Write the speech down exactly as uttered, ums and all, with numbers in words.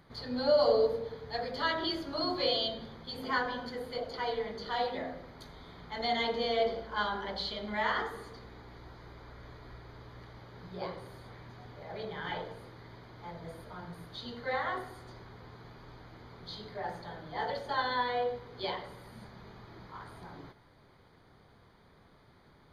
to move, every time he's moving, he's having to sit tighter and tighter. And then I did um, a chin rest. Yes, very nice. And this on cheek rest. Cheek rest on the other side. Yes.